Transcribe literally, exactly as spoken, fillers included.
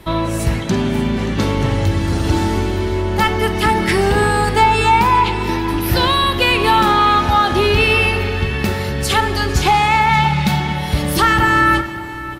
따뜻한 그대의 품속에 영원히 잠든 채 사랑